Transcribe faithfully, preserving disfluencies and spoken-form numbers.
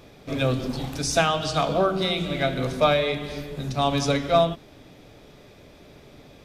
You know, the sound is not working. We got into a fight, and Tommy's like, um,